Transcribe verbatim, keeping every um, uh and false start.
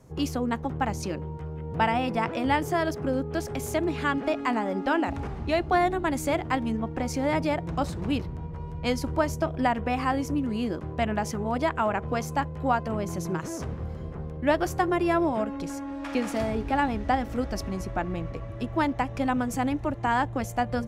hizo una comparación. Para ella, el alza de los productos es semejante a la del dólar y hoy pueden amanecer al mismo precio de ayer o subir. En su puesto, la arveja ha disminuido, pero la cebolla ahora cuesta cuatro veces más. Luego está María Bohórquez, quien se dedica a la venta de frutas principalmente, y cuenta que la manzana importada cuesta dos